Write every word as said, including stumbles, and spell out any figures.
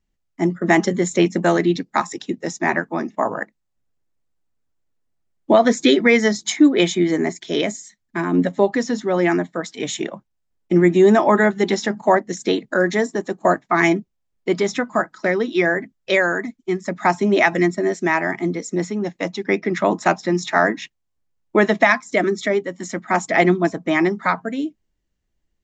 and prevented the state's ability to prosecute this matter going forward. While the state raises two issues in this case, um, the focus is really on the first issue. In reviewing the order of the district court, the state urges that the court find the district court clearly erred, erred in suppressing the evidence in this matter and dismissing the fifth degree controlled substance charge, where the facts demonstrate that the suppressed item was abandoned property,